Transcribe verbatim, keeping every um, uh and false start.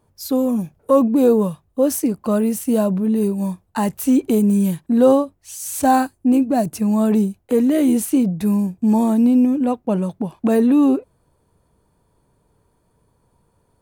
sọ́rùn, ó gbé e wọ̀, ó sì kọrí sí abúlé wọn, àti ènìyàn ló sá nígbà tí wọ́n rí i. Eléyìí sì dùn mọ́ ọ nínú lọ́pọ̀lọpọ̀. Pẹ̀lú